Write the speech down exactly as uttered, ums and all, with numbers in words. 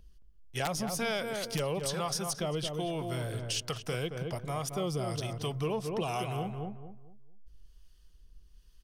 Já jsem Já se chtěl, chtěl přihlásit s kávičkou ve čtvrtek, patnáctého září, to bylo v plánu.